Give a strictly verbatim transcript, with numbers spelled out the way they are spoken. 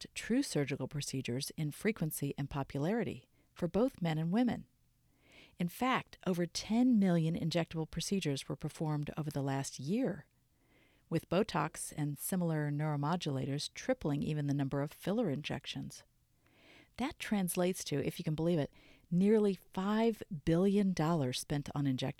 surpassed true surgical procedures in frequency and popularity for both men and women. In fact, over ten million injectable procedures were performed over the last year, with Botox and similar neuromodulators tripling even the number of filler injections. That translates to, if you can believe it, nearly five billion dollars spent on injectables.